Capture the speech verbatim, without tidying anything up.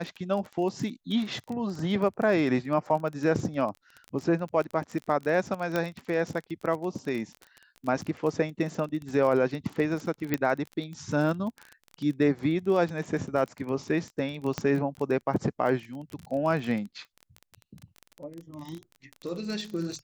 que não fosse exclusiva para eles, de uma forma de dizer assim, ó, vocês não podem participar dessa, mas a gente fez essa aqui para vocês. Mas que fosse a intenção de dizer, olha, a gente fez essa atividade pensando que devido às necessidades que vocês têm, vocês vão poder participar junto com a gente. Olha, João, de todas as coisas